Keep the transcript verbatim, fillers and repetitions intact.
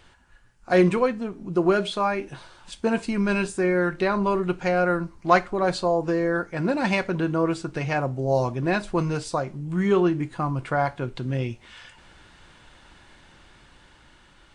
I enjoyed the, the website, spent a few minutes there, downloaded the pattern, liked what I saw there, and then I happened to notice that they had a blog, and that's when this site really became attractive to me.